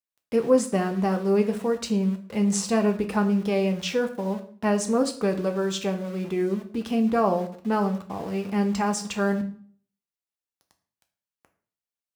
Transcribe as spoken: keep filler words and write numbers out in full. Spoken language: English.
It was then that Louis the fourteenth, instead of becoming gay and cheerful, as most good livers generally do, became dull, melancholy, and taciturn.